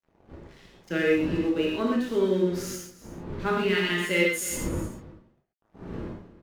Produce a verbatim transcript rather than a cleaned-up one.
So you will be on the tools, pumping out assets,